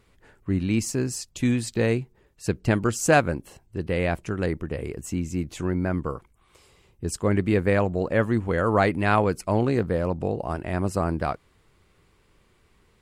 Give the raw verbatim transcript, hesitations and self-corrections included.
Releases Tuesday, September seventh, the day after Labor Day. It's easy to remember. It's going to be available everywhere. Right now, it's only available on Amazon dot com.